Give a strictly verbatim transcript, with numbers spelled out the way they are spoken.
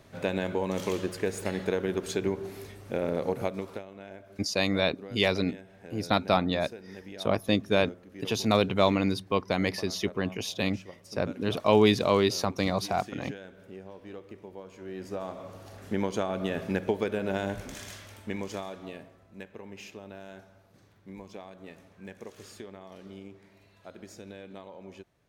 té nebo oné politické strany, které byly dopředu odhadnutelné. Saying that he hasn't, he's not done yet. So I think that it's just another development in this book that makes it super interesting. That there's always, always something else happening. Jeho výroky považuji za mimořádně nepovedené, mimořádně nepromyšlené, mimořádně neprofesionální, a kdyby se nejednalo o muže